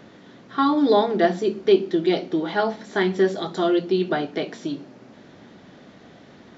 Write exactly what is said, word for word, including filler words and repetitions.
how long does it take to get to Health Sciences Authority by taxi